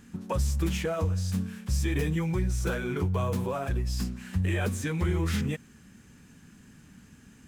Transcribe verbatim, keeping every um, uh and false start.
постучалась, сиренью мы залюбовались, и от зимы уж не